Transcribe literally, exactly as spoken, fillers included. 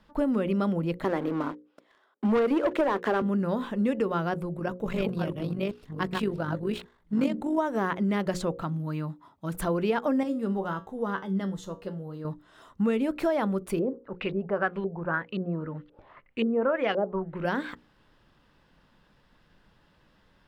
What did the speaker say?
Kwĩ mweri mamũrie kana nĩma. Mweri ũkĩrakara mũno nĩ ũndũ wa gathungura kũhenia Ngai akiuga nĩ nguaga na ngacoka muoyo o ta ũrĩa ona inyuĩ mũgakua na mũcoke muoyo. Mweri ũkĩoya mũtĩ ũkĩringa gathungura iniũrũ. Iniũrũ rĩa gathungura